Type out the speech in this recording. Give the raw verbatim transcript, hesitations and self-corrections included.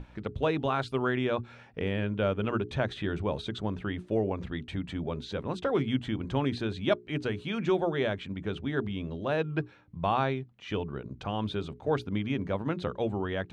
Get to play, blast the radio, and uh, the number to text here as well, six one three, four one three, two two one seven. Let's start with YouTube. And Tony says, yep, it's a huge overreaction because we are being led by children. Tom says, of course, the media and governments are overreacting